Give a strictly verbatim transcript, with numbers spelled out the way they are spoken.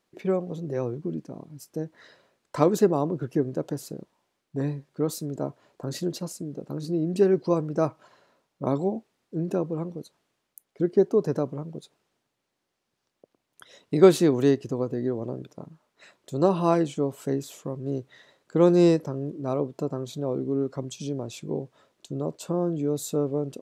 필요한 것은 내 얼굴이다 했을 때 다윗의 마음은 그렇게 응답했어요. 네, 그렇습니다. 당신을 찾습니다. 당신의 임재를 구합니다. 라고 응답을 한 거죠. 그렇게 또 대답을 한 거죠. 이것이 우리의 기도가 되길 원합니다. Do not hide your face from me. 그러니 당, 나로부터 당신의 얼굴을 감추지 마시고 Do not turn your servant